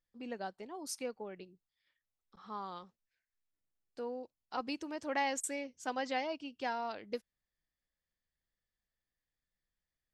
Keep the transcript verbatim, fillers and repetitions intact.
भी लगाते हैं ना उसके अकॉर्डिंग। हाँ। तो अभी तुम्हें थोड़ा ऐसे समझ आया है कि क्या